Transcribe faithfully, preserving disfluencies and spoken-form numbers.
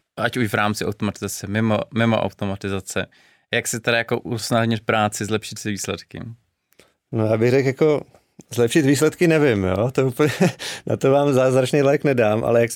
ať už v rámci automatizace, mimo, mimo automatizace. Jak si teda jako usnadnit práci, zlepšit si výsledky? No já bych řekl jako zlepšit výsledky nevím, jo, to úplně, na to vám zázračný lék nedám, ale jak